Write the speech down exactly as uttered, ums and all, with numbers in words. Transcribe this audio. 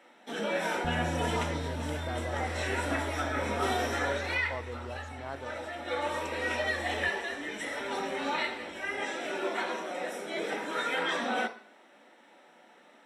قابلیت نداره.